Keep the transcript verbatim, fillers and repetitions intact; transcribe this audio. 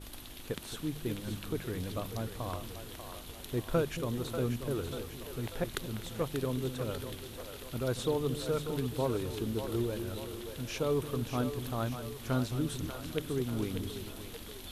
kept sweeping and twittering about my path. They perched on the stone pillars, they pecked and strutted on the turf, and I saw them circle in volleys in the blue air, and show from time to time translucent, flickering wings.